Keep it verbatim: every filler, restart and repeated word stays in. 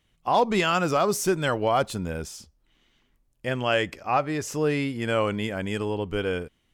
I'll be honest, I was sitting there watching this, and like obviously, you know, I need I need a little bit of